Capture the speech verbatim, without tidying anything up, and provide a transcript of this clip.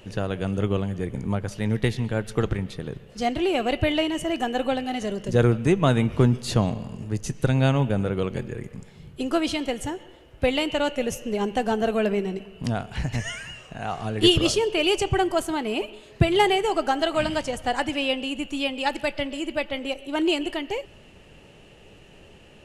చాలా గందరగోళంగా జరిగింది. మాకు అసలు ఇన్విటేషన్ కార్డ్స్ కూడా ప్రింట్ చేయలేదు. జనరల్లీ ఎవరి పెళ్ళైనా సరే గందరగోళంగానే జరుగుతుంది జరుగుద్ది మాది ఇంకొంచెం విచిత్రంగానూ గందరగోళంగా జరిగింది. ఇంకో విషయం తెలుసా, పెళ్ళైన తర్వాత తెలుస్తుంది అంత గందరగోళమేనని. ఈ విషయం తెలియచెప్పడం కోసమనే పెళ్ళి అనేది ఒక గందరగోళంగా చేస్తారు. అది వేయండి, ఇది తీయండి, అది పెట్టండి, ఇది పెట్టండి, ఇవన్నీ ఎందుకంటే